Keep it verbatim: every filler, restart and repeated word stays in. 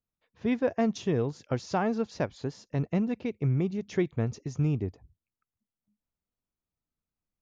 Fever and chills are signs of sepsis and indicate immediate treatment is needed.